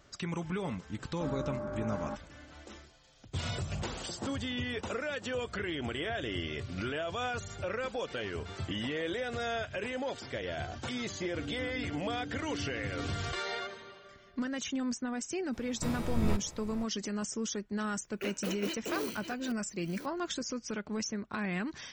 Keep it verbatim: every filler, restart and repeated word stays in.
С кем рублем и кто в этом виноват? В студии «Радио Крым Реалии» для вас работают Елена Римовская и Сергей Макрушин. Мы начнем с новостей, но прежде напомним, что вы можете нас слушать на сто пять и девять эф эм, а также на средних волнах шестьсот сорок восемь эй эм.